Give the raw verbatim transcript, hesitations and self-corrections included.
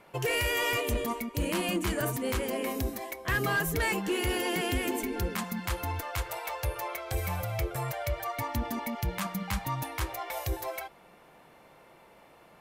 In Jesus' name, I must make it.